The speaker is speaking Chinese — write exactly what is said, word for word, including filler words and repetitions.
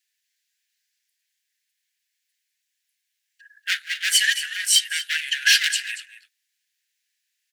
我其实挺好奇的，关于这个设计那种那种。